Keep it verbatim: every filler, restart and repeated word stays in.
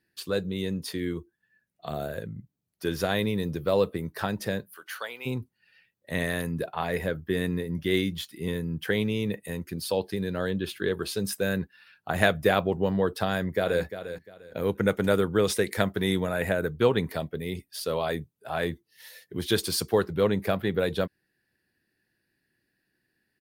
led me into um, designing and developing content for training. And I have been engaged in training and consulting in our industry ever since then. I have dabbled one more time, got to got to open up another real estate company when I had a building company. So I, I, it was just to support the building company, but I jumped